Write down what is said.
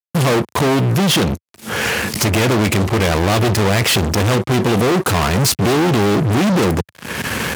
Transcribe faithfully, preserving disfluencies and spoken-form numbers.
hope called Vision. Together we can put our love into action to help people of all kinds build or rebuild